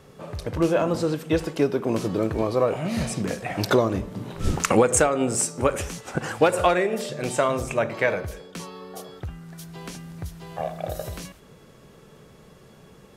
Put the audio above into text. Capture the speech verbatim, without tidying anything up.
Ik proef anders als de eerste keer dat ik hem nog gedronken was, right? Ah, that's bad. I'm clowning. What sounds, what, what's orange and sounds like a carrot?